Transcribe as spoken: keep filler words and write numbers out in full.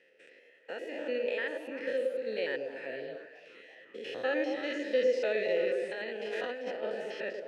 das wir den ersten Christen lernen können. Ich freue mich richtig, heute einen Vater aus